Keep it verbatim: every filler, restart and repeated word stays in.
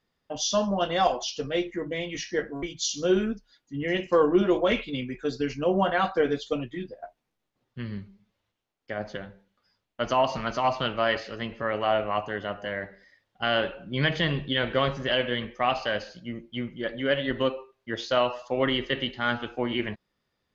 someone else to make your manuscript read smooth, then you're in for a rude awakening, because there's no one out there that's going to do that. Mm-hmm. Gotcha. That's awesome. That's awesome advice, I think, for a lot of authors out there. Uh, you mentioned, you know, going through the editing process. You you you edit your book yourself forty, fifty times before you even